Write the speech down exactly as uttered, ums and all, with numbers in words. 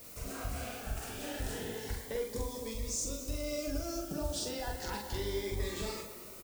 Et comme il sautait, le plancher a craqué déjà.